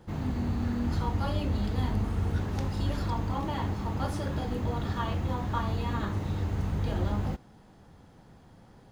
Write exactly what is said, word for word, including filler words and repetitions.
เขาก็อย่างนี้แหละพวกพี่เขาก็แบบเขาก็สเตอริโอไทป์เราไปอ่ะเดี๋ยวเราก็